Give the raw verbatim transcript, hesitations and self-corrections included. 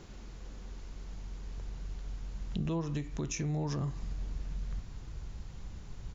дождик почему же?